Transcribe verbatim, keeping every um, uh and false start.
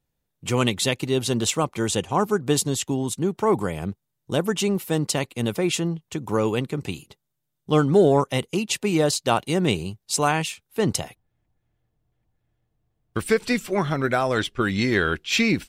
Join executives and disruptors at Harvard Business School's new program, Leveraging FinTech Innovation to Grow and Compete. Learn more at hbs.me slash fintech. For five thousand four hundred dollars per year, Chief